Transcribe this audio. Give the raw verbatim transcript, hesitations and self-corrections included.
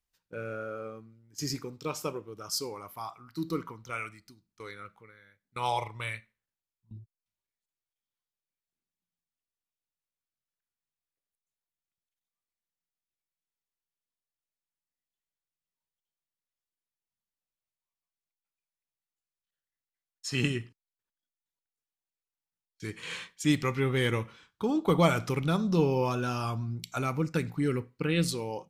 Uh, sì, si contrasta proprio da sola, fa tutto il contrario di tutto in alcune norme. Sì, sì, sì, proprio vero. Comunque, guarda, tornando alla, alla volta in cui io l'ho preso,